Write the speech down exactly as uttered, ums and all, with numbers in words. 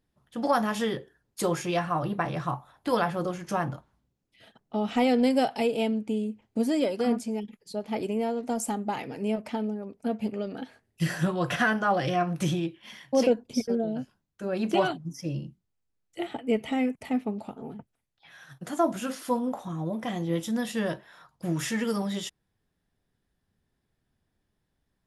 就不管它是九十也好，一百也好，对我来说都是赚的。哦，还有那个 A M D，不是有一个人经常说他一定要到三百嘛？你有看那个那个评论吗？我看到了 A M D，这个我的天是呐，对一波这样行情。这样也太太疯狂了。它倒不是疯狂，我感觉真的是股市这个东西是